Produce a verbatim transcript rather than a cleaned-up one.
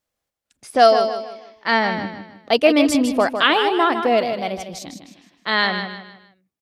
So, um, like I mentioned before, I am not good at meditation. Um,